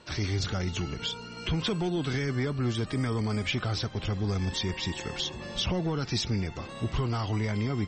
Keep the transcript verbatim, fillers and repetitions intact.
დღიღის გაიძულებს. თუმცა ბოლო დღეებია ბლუზეტი მელომანებში განსაკუთრებულ ემოციებს იწვევს. სხვაგვარად ისმინება, უფრო ნაღვლიანია,